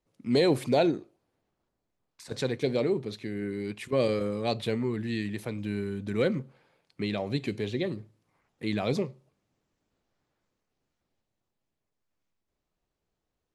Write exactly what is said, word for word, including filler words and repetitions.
Mais au final, ça tire les clubs vers le haut parce que tu vois, euh, regarde, Jamo, lui, il est fan de, de l'O M, mais il a envie que P S G gagne. Et il a raison.